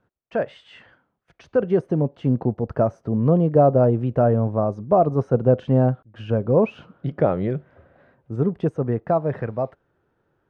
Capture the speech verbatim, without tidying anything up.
Cześć! W czterdziestym odcinku podcastu No Nie Gadaj witają Was bardzo serdecznie Grzegorz i Kamil. Zróbcie sobie kawę, herbatę